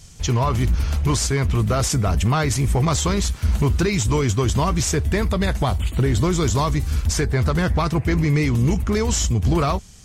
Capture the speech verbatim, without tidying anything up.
vinte e nove, no centro da cidade. Mais informações no três dois dois nove, sete zero seis quatro, três dois dois nove, sete zero seis quatro, ou pelo e-mail núcleos, no plural,